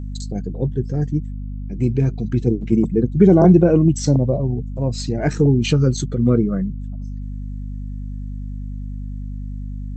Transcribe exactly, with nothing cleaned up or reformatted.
بتاعت الابل بتاعتي هجيب بيها الكمبيوتر الجديد، لان الكمبيوتر اللي عندي بقى له مية سنه بقى وخلاص، يعني اخره يشغل سوبر ماريو يعني.